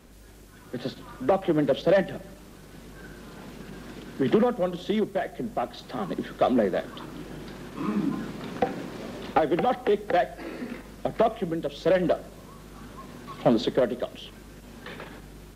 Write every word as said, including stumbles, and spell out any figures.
It's a document of surrender. We do not want to see you back in Pakistan if you come like that. I will not take back a document of surrender from the Security Council.